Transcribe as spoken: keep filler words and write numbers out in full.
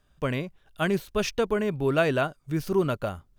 पणे आणि स्पष्टपणे बोलायला विसरू नका.